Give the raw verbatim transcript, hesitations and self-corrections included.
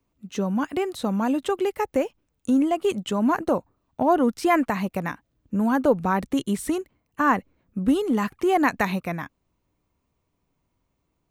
ᱡᱚᱢᱟᱜ ᱨᱮᱱ ᱥᱚᱢᱟᱞᱳᱪᱚᱠ ᱞᱮᱠᱟᱛᱮ, ᱤᱧ ᱞᱟᱹᱜᱤᱫ ᱡᱚᱢᱟᱜ ᱫᱚ ᱚᱼᱨᱩᱪᱤᱭᱟᱱ ᱛᱟᱦᱮᱸ ᱠᱟᱱᱟ ᱾ ᱱᱚᱶᱟ ᱫᱚ ᱵᱟᱹᱲᱛᱤ ᱤᱥᱤᱱ ᱟᱨ ᱵᱤᱱᱼᱞᱟᱹᱠᱛᱤᱭᱟᱱᱟᱜ ᱛᱟᱦᱮᱸ ᱠᱟᱱᱟ ᱾